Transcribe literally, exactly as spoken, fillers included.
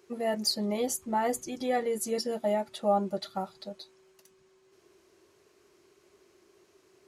werden zunächst meist idealisierte Reaktoren betrachtet.